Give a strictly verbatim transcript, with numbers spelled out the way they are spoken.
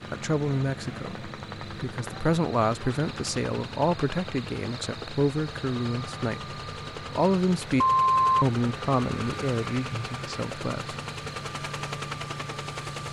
Got trouble in New Mexico, because the present laws prevent the sale of all protected game except plover, curlew, and snipe. All of them species are common in the arid regions of the Southwest.